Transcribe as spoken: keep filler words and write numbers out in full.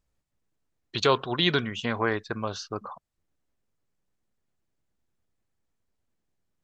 比较独立的女性会这么思考。